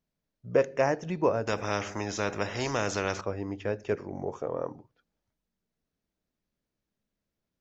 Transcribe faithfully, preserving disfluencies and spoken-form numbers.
به قدری با ادب حرف میزد و هی معذرت خواهی میکرد که رو مخ من بود.